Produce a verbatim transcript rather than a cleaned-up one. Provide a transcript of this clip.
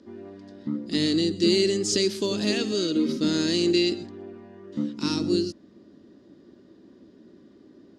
And it didn't take forever to find it. I was